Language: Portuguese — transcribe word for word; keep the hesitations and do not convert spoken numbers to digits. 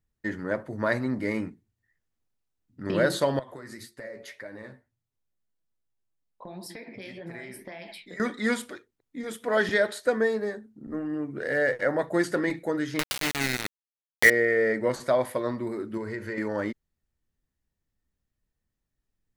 mesmo, não é por mais ninguém. Não é Sim, só uma coisa estética, né? com E certeza, não é creio. E, estética. o- e os, e os projetos também, né? Não- é, é uma coisa também que quando a gente, é, igual você estava falando do, do Réveillon aí,